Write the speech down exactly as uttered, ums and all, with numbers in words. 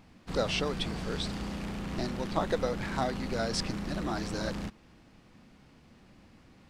I'll show it to you first, and we'll talk about how you guys can minimize that